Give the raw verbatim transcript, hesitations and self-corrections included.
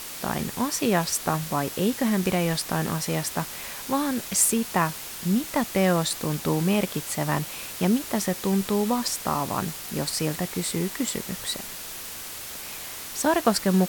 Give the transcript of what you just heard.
jostain asiasta vai eikö hän pidä jostain asiasta, vaan sitä, mitä teos tuntuu merkitsevän ja mitä se tuntuu vastaavan, jos siltä kysyy kysymyksen. Saarikosken mukaan